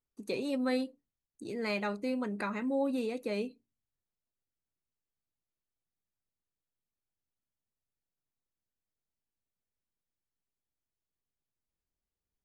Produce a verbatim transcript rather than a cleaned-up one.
Chỉ em đi. Vậy là đầu tiên mình cần phải mua gì á chị?